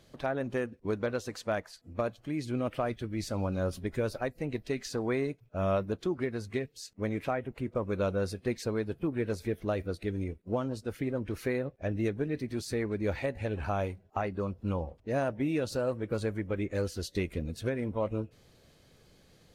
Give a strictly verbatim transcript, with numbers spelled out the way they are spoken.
talented with better six packs, but please do not try to be someone else, because I think it takes away uh, the two greatest gifts when you try to keep up with others. It takes away the two greatest gifts life has given you. One is the freedom to fail and the ability to say with your head held high, I don't know. Yeah, be yourself, because everybody else is taken. It's very important.